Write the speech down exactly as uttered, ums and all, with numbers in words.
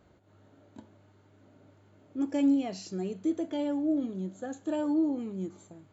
ну конечно и ты такая умница остроумница